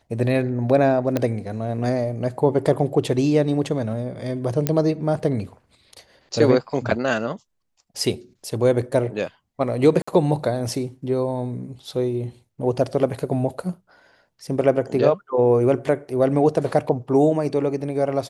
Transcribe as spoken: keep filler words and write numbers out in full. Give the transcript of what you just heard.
y tener buena, buena técnica. No, es, no es- no es como pescar con cucharilla, ni mucho menos. Es, es bastante más, di- más técnico. Sí, Pero bien, pues con carnada, ¿no? sí, se puede pescar. Ya. Bueno, yo pesco con mosca en sí. Yo mm, soy, me gusta harto la pesca con mosca. Siempre la he ¿Ya? practicado, pero igual, prac- igual me gusta pescar con pluma y todo lo que tiene que ver